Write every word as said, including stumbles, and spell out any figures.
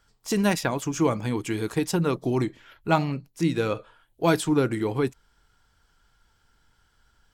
现在想要出去玩的朋友，我觉得可以趁着国旅，让自己的外出的旅游会